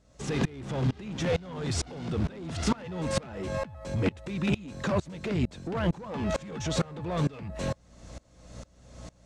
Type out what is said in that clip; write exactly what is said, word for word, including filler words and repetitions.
C D von D J Noise und dem Dave zweihundertzwei mit B B E, Cosmic Gate, Rank One, Future Sound of London.